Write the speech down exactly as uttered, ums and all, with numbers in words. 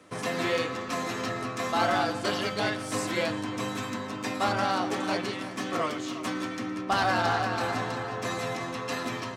Дверь, пора зажигать свет, пора уходить прочь, пора.